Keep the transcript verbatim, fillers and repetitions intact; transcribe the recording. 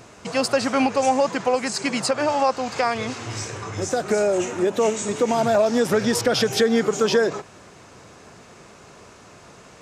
Cítil jste, že by mu to mohlo typologicky více vyhovovat to utkání? No tak je to, my to máme hlavně z hlediska šetření, protože